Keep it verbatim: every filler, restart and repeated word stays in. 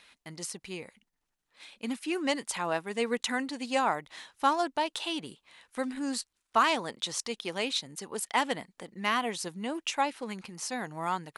and disappeared. In a few minutes, however, they returned to the yard, followed by Katy, from whose violent gesticulations it was evident that matters of no trifling concern were on the